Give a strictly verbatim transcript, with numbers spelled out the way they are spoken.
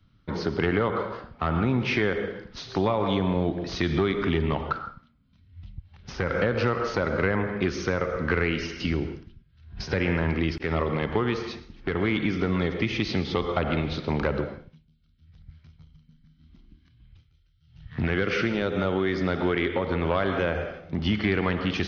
прилег, а нынче стлал ему седой клинок. Сэр Эджер, сэр Грэм и сэр Грей Стил. Старинная английская народная повесть, впервые изданная в тысяча семьсот одиннадцатом году. На вершине одного из Нагорий Оденвальда, дикой романтической